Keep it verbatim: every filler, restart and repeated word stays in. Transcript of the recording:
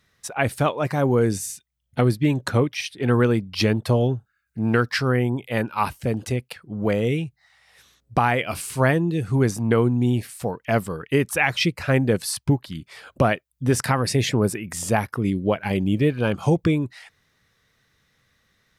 I felt like I was I was being coached in a really gentle, nurturing, and authentic way by a friend who has known me forever. It's actually kind of spooky, but this conversation was exactly what I needed. And I'm hoping